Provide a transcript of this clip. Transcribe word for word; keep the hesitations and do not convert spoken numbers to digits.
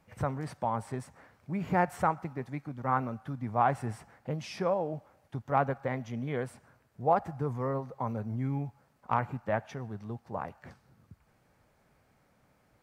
some responses, we had something that we could run on two devices and show to product engineers what the world on a new architecture would look like.